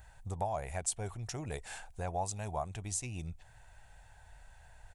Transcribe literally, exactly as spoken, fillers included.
The boy had spoken truly. There was no one to be seen.